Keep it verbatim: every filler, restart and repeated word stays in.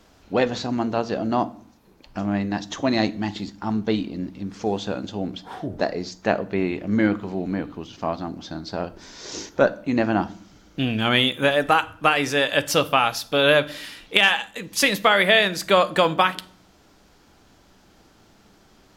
whether someone does it or not, I mean, that's twenty-eight matches unbeaten in four certain tournaments. Ooh. That is, that would be a miracle of all miracles as far as I'm concerned. So, but you never know. Mm, I mean, that that, that is a, a tough ask. But um, yeah, since Barry Hearn's got gone back